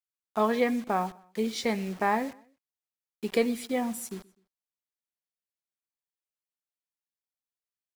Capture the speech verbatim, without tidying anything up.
Orgiempa Richenbach est qualifié ainsi.